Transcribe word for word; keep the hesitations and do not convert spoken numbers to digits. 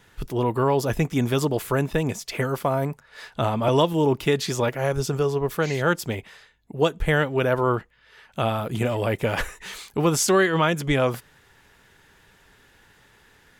with the little girls. I think the invisible friend thing is terrifying. Um, I love the little kid. She's like, I have this invisible friend. He hurts me. What parent would ever, uh, you know, like, uh, well, the story it reminds me of,